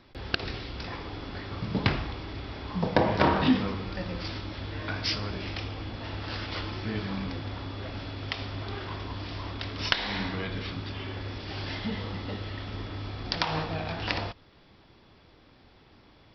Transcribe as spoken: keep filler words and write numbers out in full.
Very different.